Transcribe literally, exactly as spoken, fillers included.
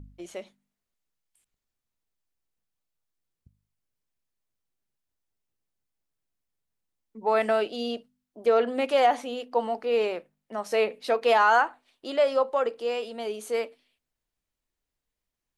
Dice. Bueno, y yo me quedé así como que, no sé, choqueada y le digo por qué y me dice,